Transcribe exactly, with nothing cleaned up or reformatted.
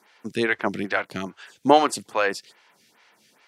theater company dot com. Moments of Plays.